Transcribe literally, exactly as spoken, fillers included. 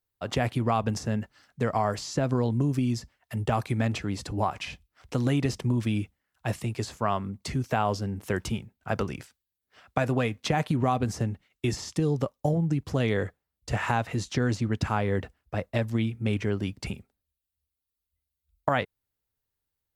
uh, Jackie Robinson, there are several movies and documentaries to watch. The latest movie, I think, is from two thousand thirteen, I believe. By the way, Jackie Robinson is still the only player to have his jersey retired by every major league team. All right.